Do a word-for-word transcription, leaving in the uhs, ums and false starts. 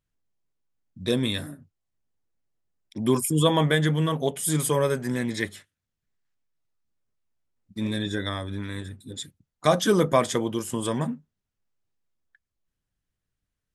Değil mi yani? Dursun Zaman bence bundan otuz yıl sonra da dinlenecek. Dinlenecek abi, dinlenecek gerçekten. Kaç yıllık parça bu Dursun Zaman?